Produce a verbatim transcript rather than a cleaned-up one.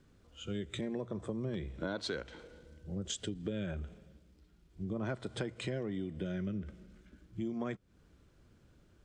So you came looking for me? That's it. Well, it's too bad. I'm gonna have to take care of you, Diamond. You might...